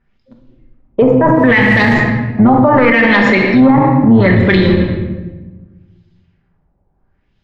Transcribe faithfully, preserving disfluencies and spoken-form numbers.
Estas plantas no toleran la sequía ni el frío.